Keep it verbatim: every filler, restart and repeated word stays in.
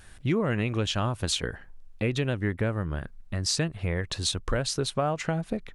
You are an English officer, agent of your government, and sent here to suppress this vile traffic?